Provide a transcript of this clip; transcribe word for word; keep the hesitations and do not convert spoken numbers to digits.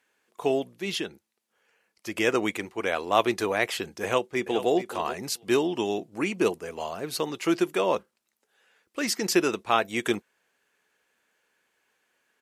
called Vision. Together we can put our love into action to help people help of all people kinds build or rebuild their lives on the truth of God. Please consider the part you can